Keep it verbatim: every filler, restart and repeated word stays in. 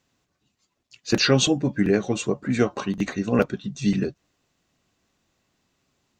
Cette chanson populaire reçoit plusieurs prix décrivant la petite ville.